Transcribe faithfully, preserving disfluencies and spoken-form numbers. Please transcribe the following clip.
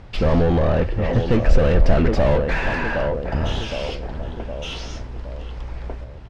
No, I'm online. I think so I have time to talk.